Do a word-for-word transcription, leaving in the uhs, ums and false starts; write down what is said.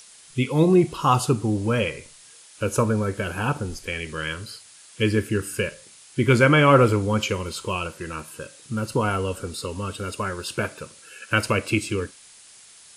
The only possible way that something like that happens, Danny Brams, is if you're fit. Because M A R doesn't want you on his squad if you're not fit. And that's why I love him so much, and that's why I respect him. And that's why T C U are